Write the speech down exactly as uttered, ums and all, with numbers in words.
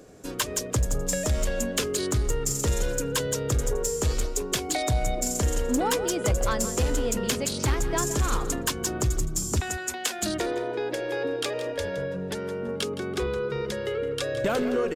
More music on Zambian Music Chat dot com. Download